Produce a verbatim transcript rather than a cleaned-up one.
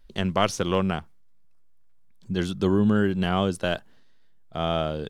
and Barcelona. There's the rumor now is that uh,